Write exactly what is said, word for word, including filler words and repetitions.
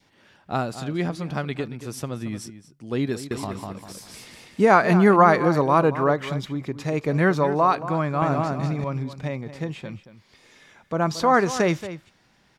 Uh, so do we have some time to get into some of these latest conflicts? Yeah, and you're right. There's a lot of directions we could take, and there's a lot going on to anyone who's paying attention. But I'm sorry to say,